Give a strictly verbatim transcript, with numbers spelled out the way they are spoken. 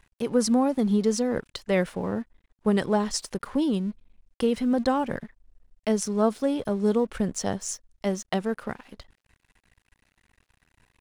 It was more than he deserved, therefore, when at last the queen gave him a daughter, as lovely a little princess as ever cried.